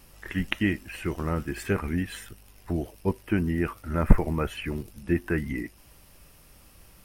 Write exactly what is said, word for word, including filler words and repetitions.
Cliquez sur l'un des services pour obtenir l'information détaillée.